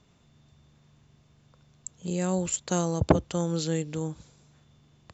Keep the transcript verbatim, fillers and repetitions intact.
я устала потом зайду